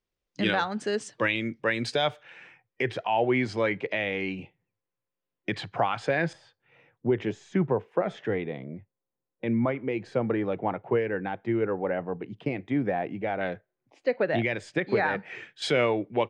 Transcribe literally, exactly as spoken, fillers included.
imbalances, know, brain brain stuff. It's always like a, it's a process, which is super frustrating and might make somebody like want to quit or not do it or whatever, but you can't do that. You got to stick with it. You got to stick with yeah. it. So what